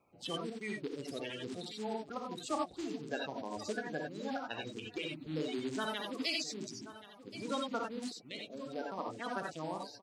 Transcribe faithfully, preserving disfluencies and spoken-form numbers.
Sur YouTube et sur les réseaux sociaux, plein de surprises vous attendent dans les semaines à venir avec des gameplays et des interviews exclusives. Je vous en dis pas plus, mais on vous attend avec impatience.